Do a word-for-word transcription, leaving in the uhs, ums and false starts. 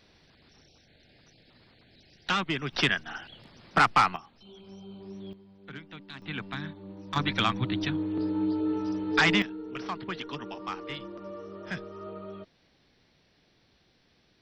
តើវានោះជាណាប្រាប់ប៉ាមករឿងតូចតាចទេលោកប៉ាឲ្យវាកន្លងហួចទៅចុះឯនេះមិនសមធ្វើជាកូនរបស់ប៉ាទេ